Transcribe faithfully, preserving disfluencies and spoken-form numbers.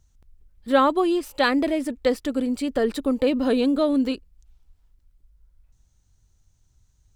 రాబోయే standardized test గురించి తలుచుకుంటే భయంగా ఉంది.